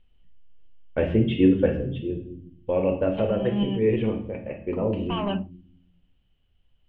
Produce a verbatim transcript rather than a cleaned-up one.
Faz sentido, faz sentido. Vou anotar essa data aqui É, mesmo. É me finalzinho. fala.